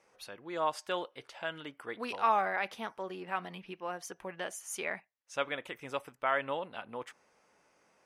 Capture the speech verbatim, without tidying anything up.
episode. We are still eternally grateful. We are. I can't believe how many people have supported us this year. So we're going to kick things off with Barry Norton at Norton.